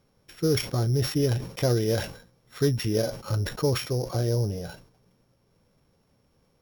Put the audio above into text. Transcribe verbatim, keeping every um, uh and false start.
first by Mysia, Caria, Phrygia and coastal Ionia.